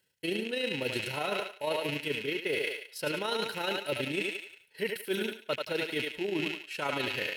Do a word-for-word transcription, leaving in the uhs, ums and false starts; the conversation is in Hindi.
इनमें मझधार और उनके बेटे सलमान खान अभिनीत हिट फिल्म पत्थर के फूल शामिल है।